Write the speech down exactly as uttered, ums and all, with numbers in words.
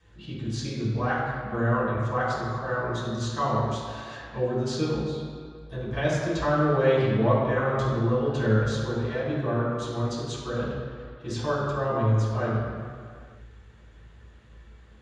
He could see the black, brown, and flaxen crowns of the scholars over the sills, and to pass the time away he walked down to the level terrace where the Abbey gardens once had spread, his heart throbbing in spite of him.